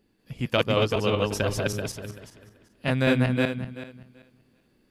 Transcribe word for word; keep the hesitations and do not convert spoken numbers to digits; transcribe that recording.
He thought that was a little excessive. And then, and then, and then